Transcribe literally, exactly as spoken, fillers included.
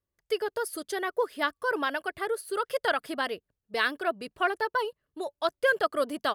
ବ୍ୟକ୍ତିଗତ ସୂଚନାକୁ ହ୍ୟାକର୍‌ମାନଙ୍କ ଠାରୁ ସୁରକ୍ଷିତ ରଖିବାରେ ବ୍ୟାଙ୍କର ବିଫଳତା ପାଇଁ ମୁଁ ଅତ୍ୟନ୍ତ କ୍ରୋଧିତ।